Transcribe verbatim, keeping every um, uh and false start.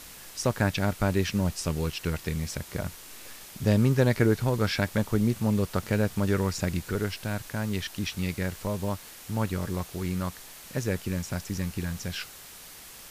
Szakács Árpád és Nagy Szabolcs történészekkel. De mindenekelőtt hallgassák meg, hogy mit mondott a kelet-magyarországi Köröstárkány és Kisnyégerfalva magyar lakóinak ezerkilencszáztizenkilences